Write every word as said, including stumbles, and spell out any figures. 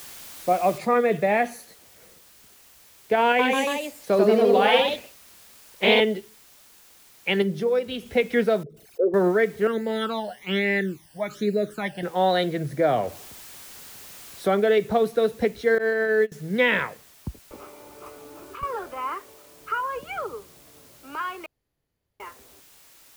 but I'll try my best. Guys, so leave a like and and enjoy these pictures of the original model and what she looks like in All Engines Go. So I'm going to post those pictures now. Hello there. How are you? My name is